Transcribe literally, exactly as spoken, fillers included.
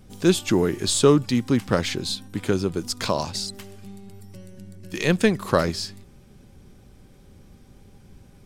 This joy is so deeply precious because of its cost. The infant Christ